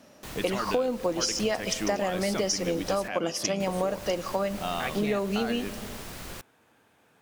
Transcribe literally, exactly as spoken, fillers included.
El joven policía está realmente desorientado por la extraña muerte del joven Willoughby